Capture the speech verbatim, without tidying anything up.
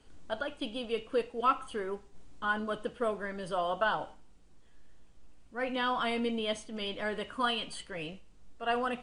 I'd like to give you a quick walkthrough on what the program is all about. Right now I am in the estimate or the client screen, but I want to